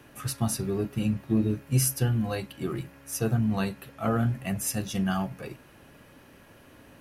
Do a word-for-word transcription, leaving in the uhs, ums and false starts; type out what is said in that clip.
Responsibility included eastern Lake Erie, southern Lake Huron and Saginaw Bay.